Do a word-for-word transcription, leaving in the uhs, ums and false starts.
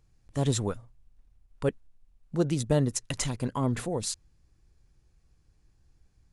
That is well. But would these bandits attack an armed force?